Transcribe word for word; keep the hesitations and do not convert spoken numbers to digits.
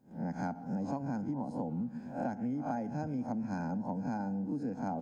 นะครับในช่องทางที่เหมาะสมจากนี้ไปถ้ามีคำถามของทางผู้สื่อข่าว